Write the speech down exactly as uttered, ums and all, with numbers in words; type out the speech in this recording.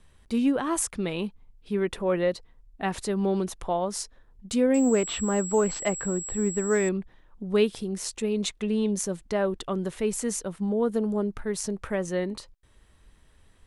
"Do you ask me?" he retorted, after a moment's pause, during which my voice echoed through the room, waking strange gleams of doubt on the faces of more than one person present.